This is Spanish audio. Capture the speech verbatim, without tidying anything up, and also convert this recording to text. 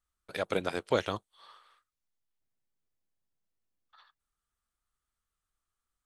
aprendas después, ¿no?